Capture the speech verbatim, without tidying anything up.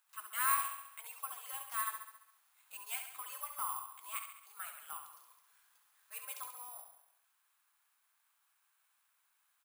ทำได้อันนี้คนละเรื่องกันอย่างเงี้ยเขาเรียกว่าหลอกอันเนี้ยอีใหม่มันหลอกมึงเฮ้ยไม่ต้องโง่